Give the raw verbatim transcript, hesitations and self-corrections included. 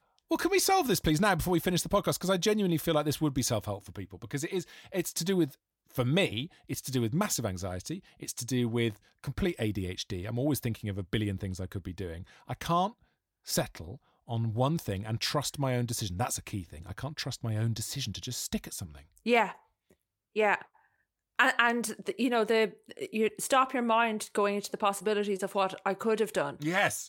Well, can we solve this, please, now before we finish the podcast? Because I genuinely feel like this would be self-help for people, because it is, it's to do with, for me, it's to do with massive anxiety. It's to do with complete A D H D. I'm always thinking of a billion things I could be doing. I can't settle on one thing and trust my own decision. That's a key thing. I can't trust my own decision to just stick at something. Yeah. Yeah. And, and you know, the you stop your mind going into the possibilities of what I could have done. Yes.